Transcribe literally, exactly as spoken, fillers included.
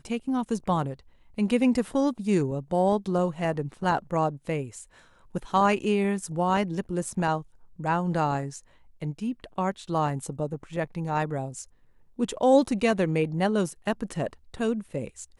taking off his bonnet and giving to full view a bald low head and flat broad face, with high ears, wide lipless mouth, round eyes, and deep arched lines above the projecting eyebrows, which altogether made Nello's epithet toad-faced,